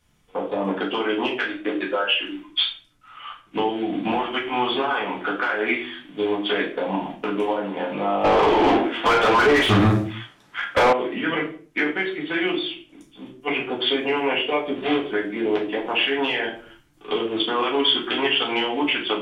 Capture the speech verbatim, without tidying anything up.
программы, которые не полетели дальше вируса. Ну, может быть, мы узнаем, какая риск была цель там пребывания на, в этом рейсе. Mm-hmm. Евро, Европейский Союз, тоже как Соединенные Штаты, будет реагировать. И отношения с Беларусью, конечно, не улучшатся.